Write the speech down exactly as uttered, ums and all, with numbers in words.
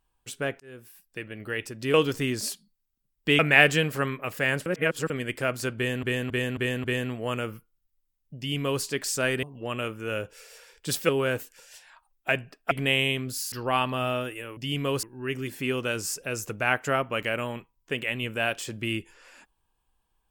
perspective. They've been great to deal with these big, imagine from a fan's perspective. I mean, the Cubs have been, been, been, been, been one of the most exciting, one of the, just filled with a, a names, drama, you know, the most Wrigley Field as, as the backdrop. Like, I don't think any of that should be